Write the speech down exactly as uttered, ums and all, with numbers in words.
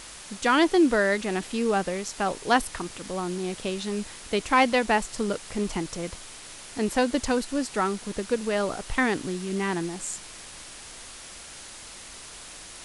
If Jonathan Burge and a few others felt less comfortable on the occasion, they tried their best to look contented, and so the toast was drunk with a goodwill apparently unanimous.